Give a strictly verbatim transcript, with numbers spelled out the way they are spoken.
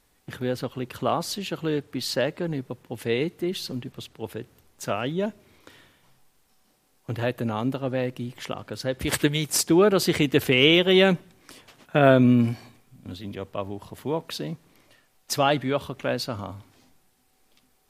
Ich will so ein bisschen klassisch ein bisschen etwas sagen über Prophetisches und über das Prophezeien. Und er hat einen anderen Weg eingeschlagen. Das hat vielleicht damit zu tun, dass ich in den Ferien, ähm, wir sind ja ein paar Wochen vor gewesen, zwei Bücher gelesen habe.